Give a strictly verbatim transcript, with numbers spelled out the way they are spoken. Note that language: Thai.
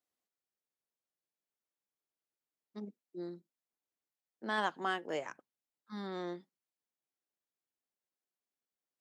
อือฮึ น่ารักมากเลยอะ อืม